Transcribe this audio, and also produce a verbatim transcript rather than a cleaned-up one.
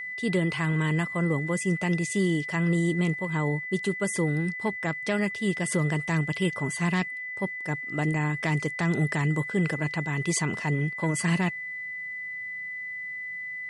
ที่เดินทางมานครหลวงวอชิงตันดีซีครั้งนี้แม่นพวกเฮามีจุดประสงค์พบกับเจ้าหน้าที่กระทรวงการต่างประเทศของสหรัฐพบกับบรรดาการจัดตั้งองค์การบ่ขึ้นกับรัฐบาลที่สำคัญของสหรัฐ